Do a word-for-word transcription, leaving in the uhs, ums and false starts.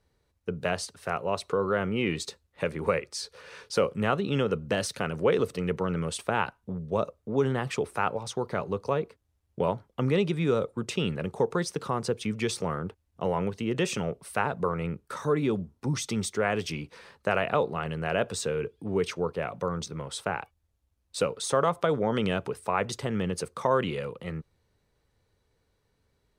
The best fat loss program used, heavy weights. So now that you know the best kind of weightlifting to burn the most fat, what would an actual fat loss workout look like? Well, I'm going to give you a routine that incorporates the concepts you've just learned, along with the additional fat-burning, cardio-boosting strategy that I outlined in that episode, which workout burns the most fat. So start off by warming up with five to ten minutes of cardio and